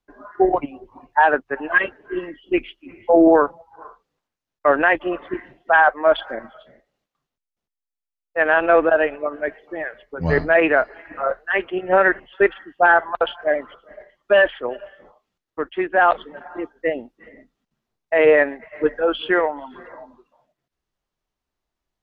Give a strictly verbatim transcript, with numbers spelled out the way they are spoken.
forty out of the nineteen sixty-four or nineteen sixty-five Mustangs. And I know that ain't going to make sense, but wow. They made a, a nineteen sixty-five Mustang special for two thousand fifteen, and with those serial numbers.